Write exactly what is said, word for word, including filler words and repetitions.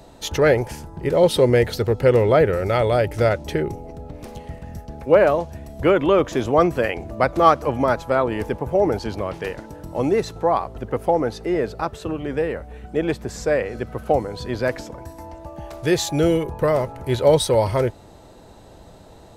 strength, it also makes the propeller lighter, and I like that too. Well, good looks is one thing, but not of much value if the performance is not there. On this prop, the performance is absolutely there. Needless to say, the performance is excellent. This new prop is also one hundred